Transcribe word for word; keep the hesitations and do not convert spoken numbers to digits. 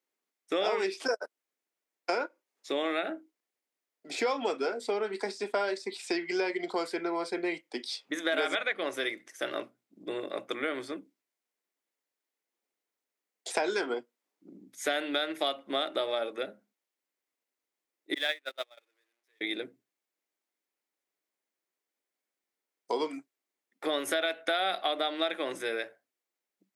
Sonra ama işte ha? Sonra bir şey olmadı. Sonra birkaç defa işte Sevgililer Günü konserine konserine gittik. Biz beraber Biraz... de konsere gittik. Sen bunu hatırlıyor musun? Senle mi? Sen, ben, Fatma da vardı. İlayda da vardı benim sevgilim. Oğlum. Konser hatta Adamlar konseri.